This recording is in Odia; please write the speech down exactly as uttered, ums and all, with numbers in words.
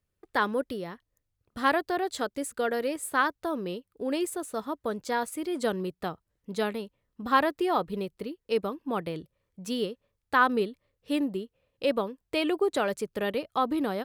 ତାମୋଟିଆ ଭାରତର ଛତିଶଗଡ଼ରେ ସାତ ମେ ଉଣେଇଶଶହ ପଞ୍ଚାଅଶୀରେ ଜନ୍ମିତ ଜଣେ ଭାରତୀୟ ଅଭିନେତ୍ରୀ ଏବଂ ମଡେଲ୍, ଯିଏ ତାମିଲ, ହିନ୍ଦୀ ଏବଂ ତେଲୁଗୁ ଚଳଚ୍ଚିତ୍ରରେ ଅଭିନୟ